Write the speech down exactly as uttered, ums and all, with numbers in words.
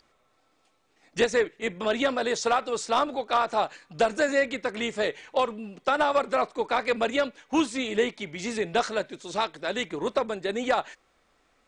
जैसे मरियम अलैहिस्सलाम को कहा था दर्जे की तकलीफ है, और तनावर दरख्त को कहा कि मरियम हुज़ी इलैकी बिजिज़्ज़ि नख़लति तुसाक़ित अलैकी रुतबन जनिय्या,